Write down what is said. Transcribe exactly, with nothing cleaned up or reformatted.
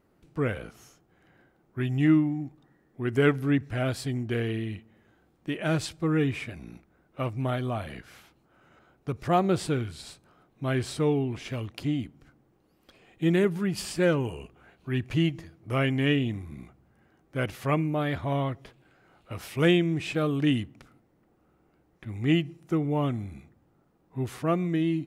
breath. Renew with every passing day the aspiration of my life, the promises my soul shall keep. In every cell repeat thy name, that from my heart a flame shall leap to meet the one who from me